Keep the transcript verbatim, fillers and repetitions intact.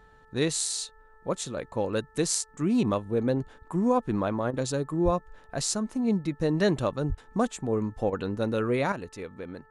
This, what shall I call it, this dream of women grew up in my mind as I grew up as something independent of and much more important than the reality of women.